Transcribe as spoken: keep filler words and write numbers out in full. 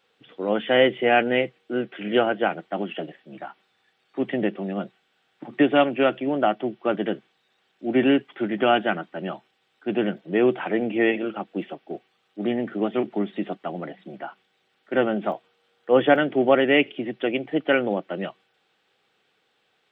러시아의 제안을 들려하지 않았다고 주장했습니다. 푸틴 대통령은 북대서양조약기구 나토 국가들은 우리를 들으려 하지 않았다며 그들은 매우 다른 계획을 갖고 있었고 우리는 그것을 볼 수 있었다고 말했습니다. 그러면서 러시아는 도발에 대해 기습적인 퇴짜를 놓았다며